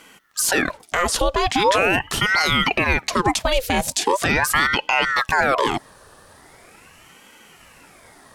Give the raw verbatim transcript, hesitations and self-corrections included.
So, Asshole by Ginger played on October twenty-fifth, two thousand on Nickelodeon.